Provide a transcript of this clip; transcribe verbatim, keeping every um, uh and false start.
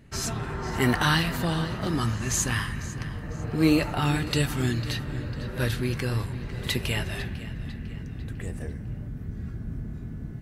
And I fall among the sand. We are different, but we go together. Together.